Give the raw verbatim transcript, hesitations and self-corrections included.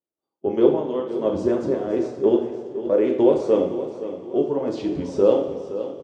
O meu valor dos novecentos reais eu farei doação, ou para uma instituição,